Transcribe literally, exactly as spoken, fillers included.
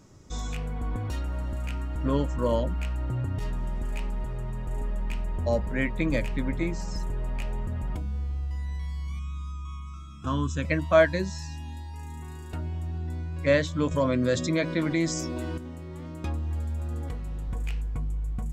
Flow from operating activities. Now second part is cash flow from investing activities.